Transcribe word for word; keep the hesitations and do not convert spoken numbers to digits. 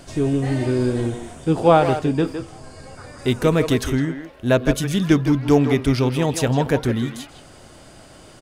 Et comme à Kétru, la petite ville de Boudong est aujourd'hui entièrement catholique.